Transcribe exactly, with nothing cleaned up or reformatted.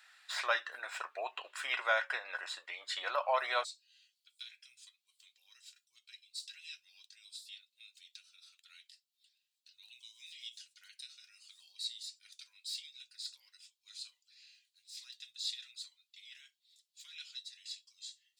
sluit in 'n verbod op vuurwerke in residensiële areas, beperking van openbare verkope en strenger maatreëls teen onwettige gebruik. In Mangaung het gebrekkige regulasies egter aansienlike skade veroorsaak, insluitend beserings aan diere, veiligheidsrisiko's